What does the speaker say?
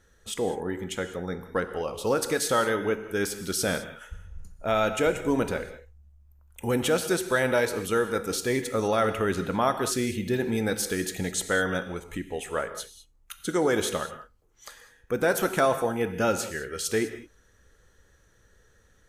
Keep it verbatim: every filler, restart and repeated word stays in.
store, or you can check the link right below. So let's get started with this dissent. Uh, Judge Bumate. When Justice Brandeis observed that the states are the laboratories of democracy, he didn't mean that states can experiment with people's rights. It's a good way to start. But that's what California does here. The state